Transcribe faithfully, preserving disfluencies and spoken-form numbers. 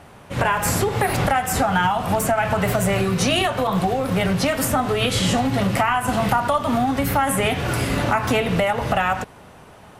Prato super tradicional, você vai poder fazer aí o dia do hambúrguer, o dia do sanduíche junto em casa, juntar todo mundo e fazer aquele belo prato.